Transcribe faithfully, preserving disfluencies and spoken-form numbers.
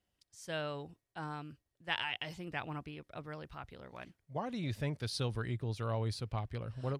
So um, that I, I think that one will be a, a really popular one. Why do you think the Silver Eagles are always so popular? What